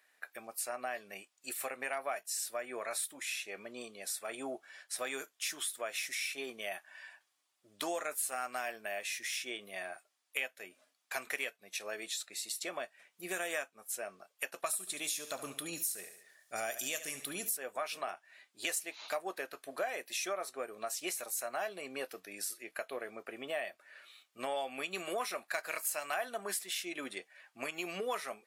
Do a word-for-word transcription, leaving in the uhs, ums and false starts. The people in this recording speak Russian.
эмоциональный и формировать свое растущее мнение, свою, свое чувство, ощущение, дорациональное ощущение этой конкретной человеческой системы невероятно ценно. Это, по сути, речь идет об интуиции. И эта интуиция важна. Если кого-то это пугает, еще раз говорю, у нас есть рациональные методы, которые мы применяем. Но мы не можем, как рационально мыслящие люди, мы не можем